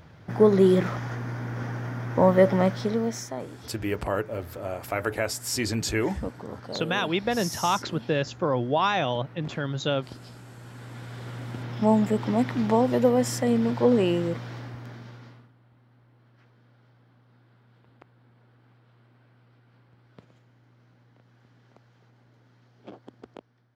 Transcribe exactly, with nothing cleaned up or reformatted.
Goleiro. Vamos ver como é que ele vai sair. To be a part of uh, Fivercast Season two. So Matt, we've been in talks with this for a while in terms of... Vamos ver como é que o Bóveda vai sair no goleiro.